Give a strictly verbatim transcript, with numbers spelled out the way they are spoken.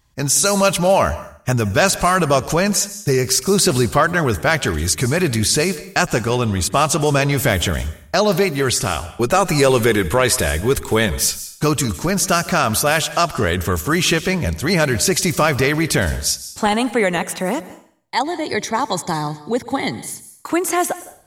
and so much more. And the best part about Quince, they exclusively partner with factories committed to safe, ethical, and responsible manufacturing. Elevate your style without the elevated price tag with Quince. Go to quince.com slash upgrade for free shipping and three sixty-five day returns. Planning for your next trip? Elevate your travel style with Quince. Quince has